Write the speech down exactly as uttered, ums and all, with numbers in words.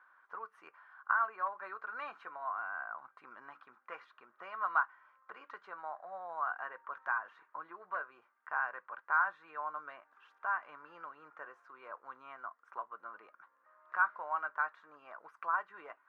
struci, ali ovoga jutra nećemo uh, o tim nekim teškim temama. Pričat ćemo o reportaži, o ljubavi ka reportaži i onome šta Eminu interesuje u njeno slobodno vrijeme. Kako ona tačnije usklađuje